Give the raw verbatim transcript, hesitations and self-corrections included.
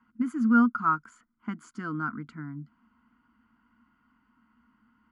Missus Wilcox had still not returned.